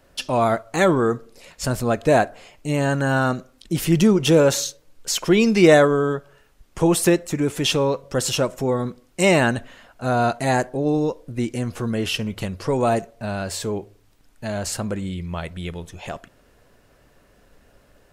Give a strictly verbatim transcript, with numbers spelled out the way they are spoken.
or error, something like that. And um, if you do, just screen the error, post it to the official PrestaShop forum, and uh, add all the information you can provide uh, so uh, somebody might be able to help you.